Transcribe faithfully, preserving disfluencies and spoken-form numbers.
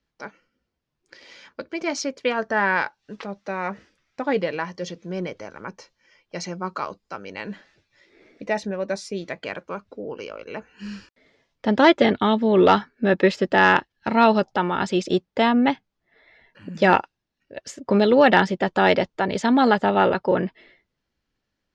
Mutta miten sitten vielä tämä tota, taidelähtöiset menetelmät ja se vakauttaminen? Mitäs me voitaisiin siitä kertoa kuulijoille? Tämän taiteen avulla me pystytään rauhoittamaan siis itseämme. Ja kun me luodaan sitä taidetta, niin samalla tavalla kuin